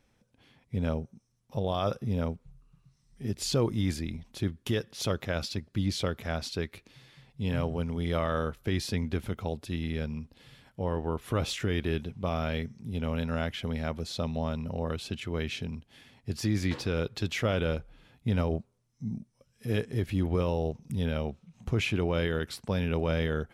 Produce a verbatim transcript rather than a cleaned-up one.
you know, a lot, you know, it's so easy to get sarcastic, be sarcastic, you know, when we are facing difficulty and, or we're frustrated by, you know, an interaction we have with someone or a situation. It's easy to, to try to, you know, if you will, you know, push it away or explain it away or